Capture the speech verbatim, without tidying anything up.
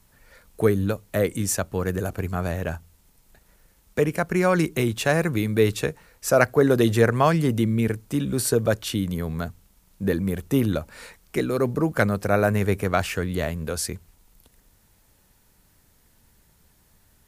Quello è il sapore della primavera. Per i caprioli e i cervi, invece, sarà quello dei germogli di Myrtillus vaccinium, del mirtillo, che loro brucano tra la neve che va sciogliendosi.